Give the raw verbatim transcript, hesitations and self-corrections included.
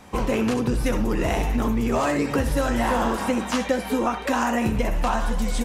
Tem mundo, seu moleque, não me olhe com esse olhar. Só o sentir da sua cara ainda é fácil de